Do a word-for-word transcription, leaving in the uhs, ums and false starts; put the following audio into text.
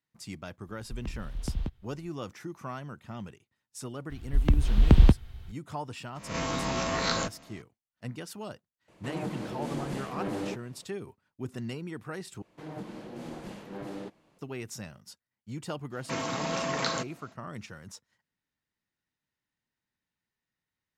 To you by Progressive Insurance. Whether you love true crime or comedy, celebrity interviews or news, you call the shots on the best Q. And guess what? Now you can call them on your auto insurance too with the Name Your Price tool. The way it sounds. You tell Progressive how much you want to pay for car insurance,